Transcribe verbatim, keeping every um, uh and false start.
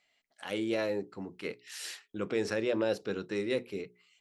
Ahí ya como que lo pensaría más, pero te diría que